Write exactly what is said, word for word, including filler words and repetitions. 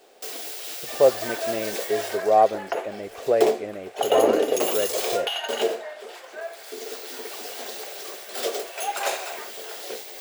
The plug's nickname is the Robins, and they play in a predominantly red kit.